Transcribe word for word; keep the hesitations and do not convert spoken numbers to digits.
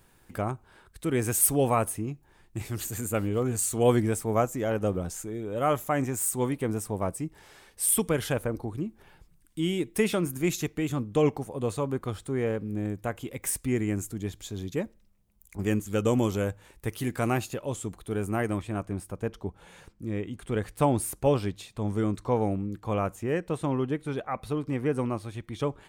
który jest ze Słowacji. Nie wiem, czy to jest zamierzony, jest Słowik ze Słowacji, ale dobra. Ralph Fiennes jest Słowikiem ze Słowacji. Super szefem kuchni. I tysiąc dwieście pięćdziesiąt dolków od osoby kosztuje taki experience, tudzież przeżycie. Więc wiadomo, że te kilkanaście osób, które znajdą się na tym stateczku i które chcą spożyć tą wyjątkową kolację, to są ludzie, którzy absolutnie wiedzą, na co się piszą,